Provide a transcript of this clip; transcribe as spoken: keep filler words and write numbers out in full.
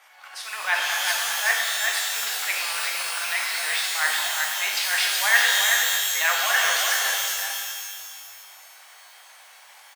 This move and nice Bluetooth technology can connect to your smartphone. They charge wireless, they are water resistant.